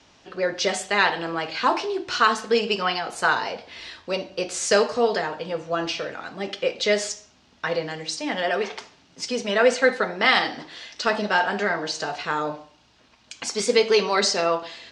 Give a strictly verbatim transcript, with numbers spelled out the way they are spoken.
wear just that. And I'm like, how can you possibly be going outside when it's so cold out and you have one shirt on? Like, it just, I didn't understand it. I always, excuse me, I'd always heard from men talking about Under Armour stuff, how specifically more so